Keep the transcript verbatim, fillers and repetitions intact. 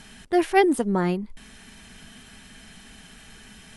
They're friends of mine.